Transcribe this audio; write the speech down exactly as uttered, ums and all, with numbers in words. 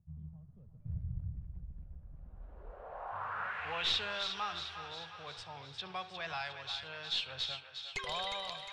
我是曼福，我从津巴布韦来，我是学生。哦。